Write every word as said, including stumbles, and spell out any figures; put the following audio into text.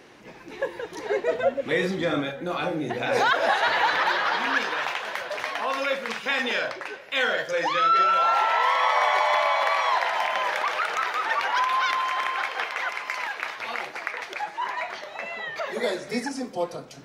Ladies and gentlemen, no, I don't need that. You need that. All the way from Kenya, Eric, ladies and gentlemen. You guys, this is important.